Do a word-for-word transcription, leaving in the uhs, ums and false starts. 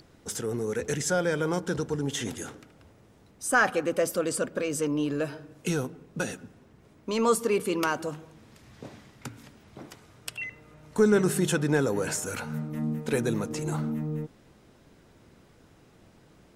Il nostro onore risale alla notte dopo l'omicidio. Sa che detesto le sorprese, Neil. Io, beh... Mi mostri il filmato. Quello è l'ufficio di Nella Webster. Tre del mattino.